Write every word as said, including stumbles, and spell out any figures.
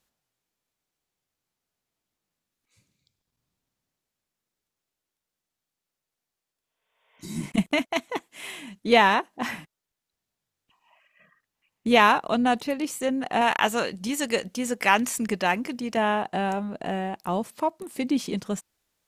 Ja, ja, und natürlich sind, äh, also diese, ge- diese ganzen Gedanken, die da ähm, äh, aufpoppen, finde ich interessant.